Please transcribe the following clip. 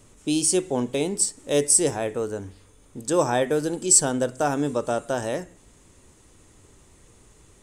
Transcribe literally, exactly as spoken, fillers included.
P से पोंटेंस, H से hydrogen. जो हाइड्रोजन की सांद्रता हमें बताता है